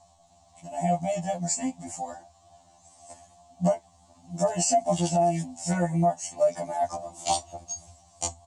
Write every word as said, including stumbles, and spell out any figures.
Should I have made that mistake before? But very simple design, very much like a Macklin.